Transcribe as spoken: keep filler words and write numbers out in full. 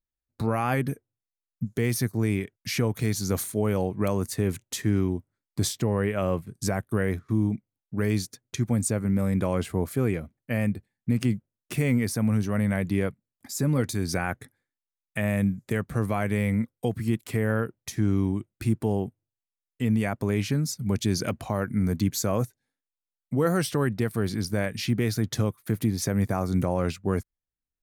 Bride basically showcases a foil relative to the story of Zach Gray, who raised two point seven million dollars for Ophelia. And Nikki King is someone who's running an idea similar to Zach, and they're providing opiate care to people in the Appalachians, which is a part in the Deep South. Where her story differs is that she basically took fifty thousand to seventy thousand dollars worth